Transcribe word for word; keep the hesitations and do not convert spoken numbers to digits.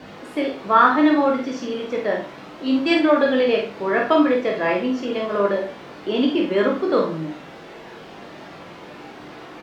വാഹനം ഓടിച്ച് ശീലിച്ചിട്ട് ഇന്ത്യൻ റോഡുകളിലെ കുഴപ്പം പിടിച്ച ഡ്രൈവിംഗ് ശീലങ്ങളോട് എനിക്ക് വെറുപ്പ് തോന്നുന്നു.